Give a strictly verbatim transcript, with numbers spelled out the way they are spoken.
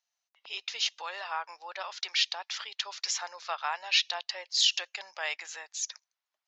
Hedwig Bollhagen wurde auf dem Stadtfriedhof des Hannoveraner Stadtteils Stöcken beigesetzt.